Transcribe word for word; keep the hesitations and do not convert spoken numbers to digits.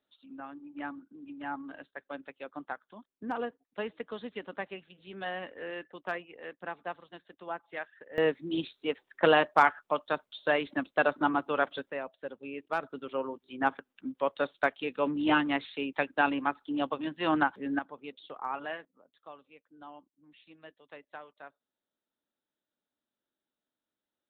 no nie miałam, nie miałam, że tak powiem, takiego kontaktu. No ale to jest tylko życie, to tak jak widzimy tutaj, prawda, w różnych sytuacjach w mieście, w sklepach, podczas przejść, na przykład teraz na Mazurach, przez to ja obserwuję, jest bardzo dużo ludzi, nawet podczas takiego mijania się i tak dalej, maski nie obowiązują na, na powietrzu, ale aczkolwiek no musimy tutaj cały czas